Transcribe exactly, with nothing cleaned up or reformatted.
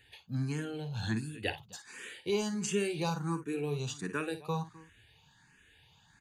měl hlídat. Jenže jaro bylo ještě daleko